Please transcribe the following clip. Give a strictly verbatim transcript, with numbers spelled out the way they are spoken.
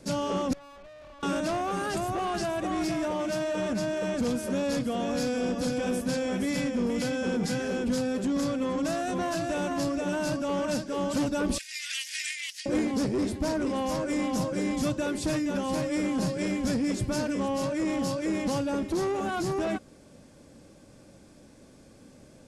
به هیچ پروایی شدم شیدایی به هیچ پروایی حالم تو